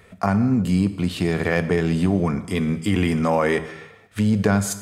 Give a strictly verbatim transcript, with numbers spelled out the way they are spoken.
Angebliche Rebellion in Illinois, wie das